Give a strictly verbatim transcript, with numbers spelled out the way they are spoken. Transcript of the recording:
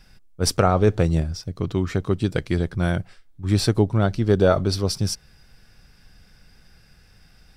ve správě peněz, jako to už jako ti taky řekne, můžeš se kouknout nějaký videa, abys vlastně